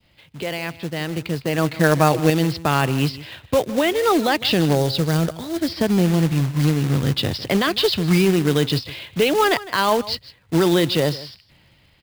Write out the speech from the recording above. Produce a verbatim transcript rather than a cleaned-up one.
get after them because they don't care about women's bodies. But when an election rolls around, all of a sudden they want to be really religious. And not just really religious. They want to out religious